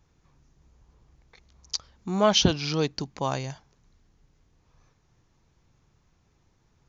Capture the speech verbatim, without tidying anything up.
маша джой тупая